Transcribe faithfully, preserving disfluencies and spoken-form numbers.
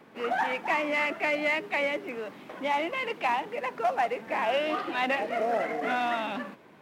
Kaya kaya kaya juga. Nyari nak dekat, kita kau ada dekat. Ada.